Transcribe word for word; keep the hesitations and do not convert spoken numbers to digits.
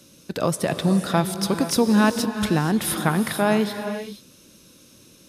aus der Atomkraft zurückgezogen hat, plant Frankreich